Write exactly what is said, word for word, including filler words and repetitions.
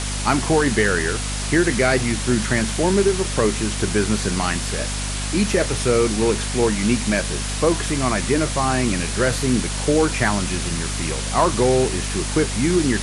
I'm Corey Barrier, here to guide you through transformative approaches to business and mindset. Each episode will explore unique methods, focusing on identifying and addressing the core challenges in your field. Our goal is to equip you and your